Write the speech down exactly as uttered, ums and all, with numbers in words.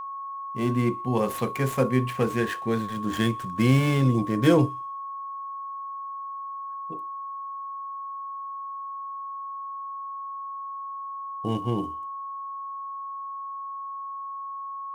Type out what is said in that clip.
Ele, porra, só quer saber de fazer as coisas do jeito dele, entendeu? Uhum.